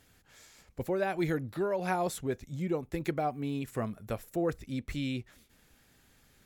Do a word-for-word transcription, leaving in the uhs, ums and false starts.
Before that, we heard Girl House with You Don't Think About Me from the fourth E P.